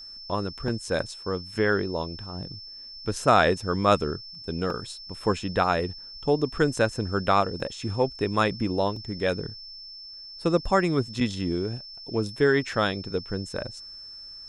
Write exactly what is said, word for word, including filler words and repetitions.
on the princess for a very long time. Besides, her mother, the nurse, before she died, told the princess and her daughter that she hoped they might be long together. So the parting with Jijiu was very trying to the princess.